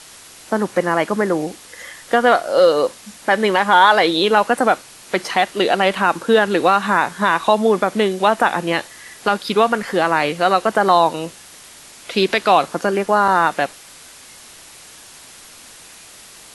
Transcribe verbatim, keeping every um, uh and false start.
สรุปเป็นอะไรก็ไม่รู้ก็จะแบบเออแป๊บหนึ่งนะคะอะไรอย่างนี้เราก็จะแบบไปแชทหรืออะไรถามเพื่อนหรือว่าหาหาข้อมูลแป๊บนึงว่าจากอันเนี้ยเราคิดว่ามันคืออะไรแล้วเราก็จะลองทรีไปก่อนเขาจะเรียกว่าแบบ